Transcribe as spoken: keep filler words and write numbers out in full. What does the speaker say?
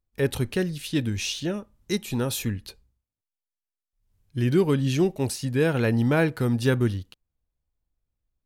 Être qualifié de chien est une insulte. Les deux religions considèrent l'animal comme diabolique.